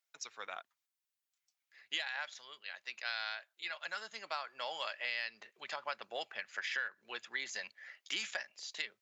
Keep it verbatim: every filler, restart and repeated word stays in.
answer for that. Yeah, absolutely. I think, uh, you know, another thing about Nola, and we talk about the bullpen for sure, with reason, defense too.